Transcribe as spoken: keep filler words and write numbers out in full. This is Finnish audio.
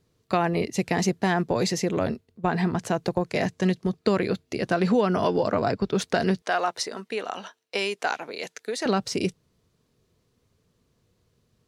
niin se käänsi pään pois ja silloin vanhemmat saattoi kokea, että nyt mut torjuttiin ja tämä oli huonoa vuorovaikutusta ja nyt tämä lapsi on pilalla. Ei tarvitse, että kyllä se lapsi